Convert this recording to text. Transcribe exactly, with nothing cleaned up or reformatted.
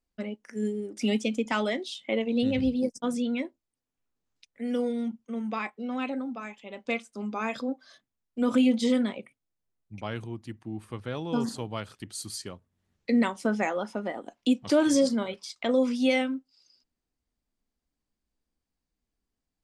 Senhora que tinha oitenta e tal anos, era velhinha, uhum. vivia sozinha num, num bairro, não era num bairro, era perto de um bairro no Rio de Janeiro. Um bairro tipo favela ou só bairro tipo social? Não, favela, favela. E okay. todas as noites ela ouvia